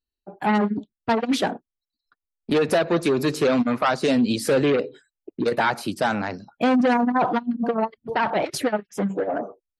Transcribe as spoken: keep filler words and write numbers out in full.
嗯，百灵省。因为在不久之前，我们发现以色列也打起战来了。And uh, not long ago, Israel was in war.